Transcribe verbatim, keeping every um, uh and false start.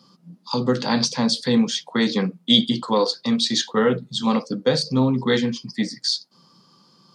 Albert Einstein's famous equation E equals mc squared is one of the best known equations in physics.